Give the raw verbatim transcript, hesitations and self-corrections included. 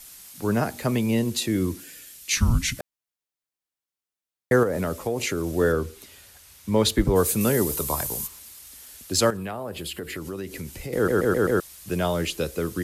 We're not coming into church era in our culture where most people are familiar with the Bible. Does our knowledge of Scripture really compare the knowledge that the